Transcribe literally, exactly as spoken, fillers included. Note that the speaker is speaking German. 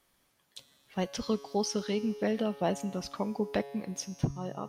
Weitere große Regenwälder weisen das Kongo-Becken in Zentralasien